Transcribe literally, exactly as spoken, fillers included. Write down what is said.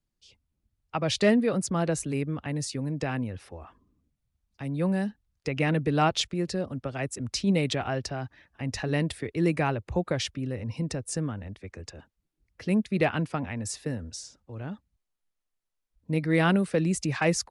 Aber stellen wir uns mal das Leben eines jungen Daniel vor. Ein Junge, der gerne Billard spielte und bereits im Teenageralter ein Talent für illegale Pokerspiele in Hinterzimmern entwickelte. Klingt wie der Anfang eines Films, oder? Negreanu verließ die Highschool